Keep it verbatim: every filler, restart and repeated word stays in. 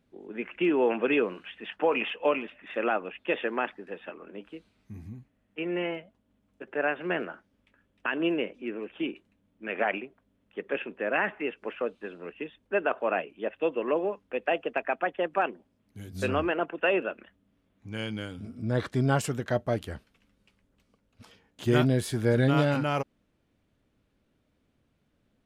του δικτύου ομβρίων στις πόλεις όλης της Ελλάδος και σε εμάς στη Θεσσαλονίκη mm-hmm. είναι πεπερασμένα. Αν είναι η βροχή μεγάλη και πέσουν τεράστιες ποσότητες βροχής, δεν τα χωράει. Γι' αυτό το λόγο πετάει και τα καπάκια επάνω. Έτσι. Φαινόμενα που τα είδαμε. Ναι, ναι. Να εκτινάσσονται καπάκια. Και να, είναι σιδερένια... Να, να...